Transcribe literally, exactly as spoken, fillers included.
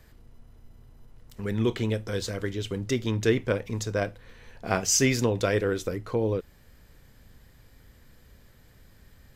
When looking at those averages, when digging deeper into that uh, seasonal data, as they call it,